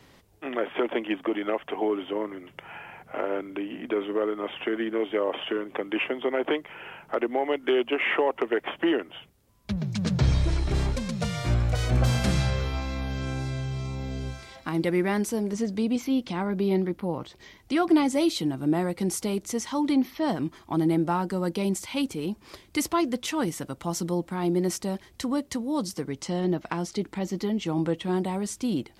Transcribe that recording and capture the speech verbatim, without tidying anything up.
I still think he's good enough to hold his own, and and he does well in Australia. He knows the Australian conditions, and I think at the moment they're just short of experience. I'm Debbie Ransom. This is B B C Caribbean Report. The Organization of American States is holding firm on an embargo against Haiti, despite the choice of a possible prime minister to work towards the return of ousted President Jean-Bertrand Aristide.